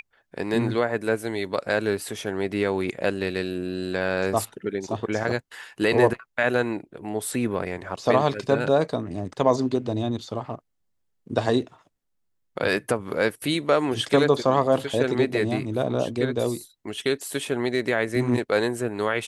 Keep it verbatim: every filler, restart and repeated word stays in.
ان إن امم. الواحد لازم يبقى يقلل السوشيال ميديا ويقلل صح السكرولينج صح وكل صح. حاجة، لان ده هو فعلا مصيبة يعني حرفيا بصراحة ده, الكتاب ده. ده كان يعني كتاب عظيم جدا يعني بصراحة. ده حقيقة. طب في بقى الكتاب مشكلة ده بصراحة غير في حياتي السوشيال جدا ميديا دي، يعني، لا لا مشكلة جامد أوي. مشكلة السوشيال ميديا دي عايزين مم. نبقى ننزل نوعي